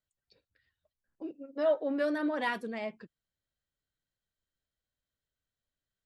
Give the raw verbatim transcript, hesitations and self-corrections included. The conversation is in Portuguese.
O meu o meu namorado na época